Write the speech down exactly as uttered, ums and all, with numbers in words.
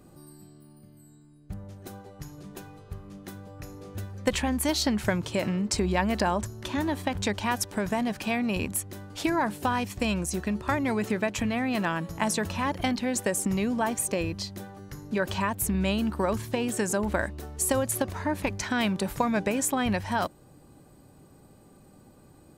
The transition from kitten to young adult can affect your cat's preventive care needs. Here are five things you can partner with your veterinarian on as your cat enters this new life stage. Your cat's main growth phase is over, so it's the perfect time to form a baseline of health.